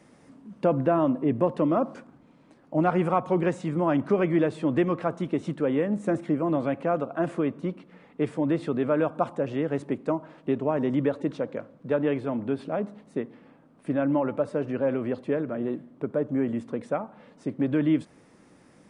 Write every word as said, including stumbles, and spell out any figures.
top-down et bottom-up, on arrivera progressivement à une co-régulation démocratique et citoyenne s'inscrivant dans un cadre info-éthique et fondé sur des valeurs partagées respectant les droits et les libertés de chacun. Dernier exemple, deux slides, c'est finalement le passage du réel au virtuel, ben, il ne peut pas être mieux illustré que ça. C'est que mes deux livres